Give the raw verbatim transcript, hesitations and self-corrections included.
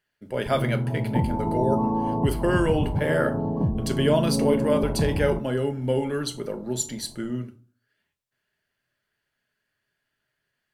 by having a picnic in the garden with her old pair, and to be honest, I'd rather take out my own molars with a rusty spoon.